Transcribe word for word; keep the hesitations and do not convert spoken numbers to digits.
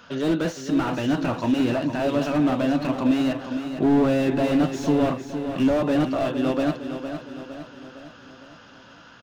شغال بس مع بيانات رقميه، لا انت هيبقى شغال مع بيانات رقميه وبيانات صور اللي هو بيانات اللي هو بيانات